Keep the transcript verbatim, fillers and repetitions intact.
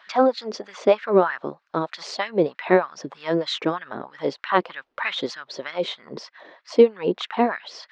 Intelligence of the safe arrival, after so many perils of the young astronomer with his packet of precious observations, soon reached Paris,